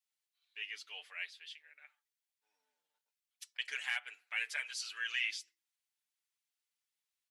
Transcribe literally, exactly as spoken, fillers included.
Biggest goal for ice fishing right now. It could happen by the time this is released.